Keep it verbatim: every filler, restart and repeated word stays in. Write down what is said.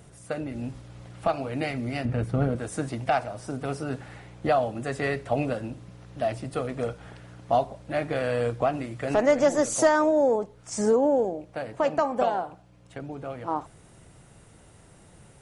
森林范围内面的所有的事情大小事，都是要我们这些同仁来去做一个保管那个管理跟。反正就是生物、植物，对，会动的，全部都有。哦